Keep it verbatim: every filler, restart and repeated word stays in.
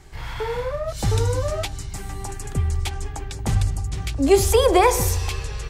You see this?